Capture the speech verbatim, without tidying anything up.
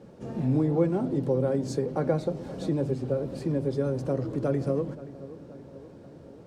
muy buena y podrá irse a casa sin necesidad, sin necesidad de estar hospitalizado.